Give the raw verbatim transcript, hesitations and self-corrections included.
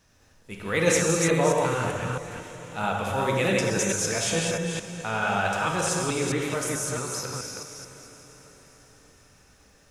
The greatest movie of all time. Uh, before we get into this discussion, uh, Thomas, will you read for us the synopsis?